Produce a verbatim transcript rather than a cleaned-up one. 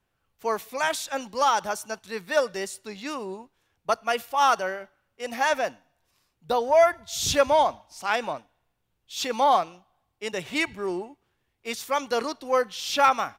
For flesh and blood has not revealed this to you, but my Father in heaven. The word Shimon, Simon, Shimon in the Hebrew is from the root word Shama,